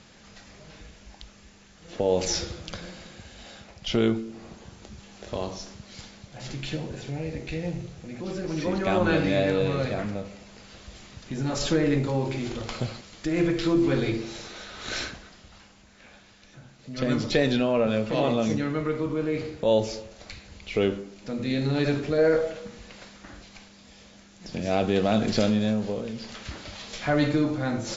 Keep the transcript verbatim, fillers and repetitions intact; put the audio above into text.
False. True. False. F D Q, it's right again. When he goes in, when you go on your own end, yeah, yeah, right. Gambling. He's an Australian goalkeeper. David Goodwillie. Change, change in order now. Come on, Long. Can you remember Goodwillie? False. True. Dundee United player. So yeah, I'll be advantage on you now, boys. Harry Goopans.